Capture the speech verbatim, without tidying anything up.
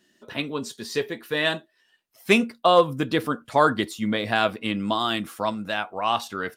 Penguin-specific fan, think of the different targets you may have in mind from that roster. If